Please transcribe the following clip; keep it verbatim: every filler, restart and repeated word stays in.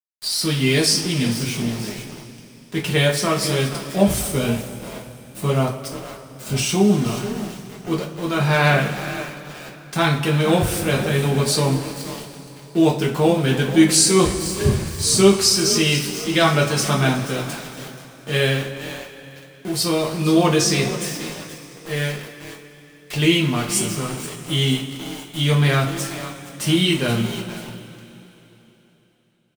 så ges ingen försoning. Det krävs alltså ett offer för att försona. Och det, och det här tanken med offret är något som återkommer. Det byggs upp successivt i Gamla testamentet. Eh, och så når det sitt eh, klimax alltså, i, i och med att tiden